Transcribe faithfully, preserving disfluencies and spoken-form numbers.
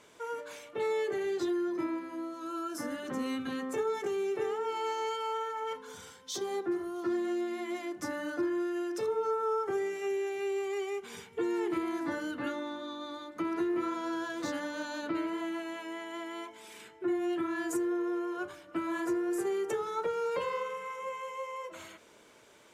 Le neige rose des matins d'hiver, j'aimerais te retrouver, le livre blanc qu'on ne voit jamais. Mais l'oiseau, l'oiseau s'est envolé.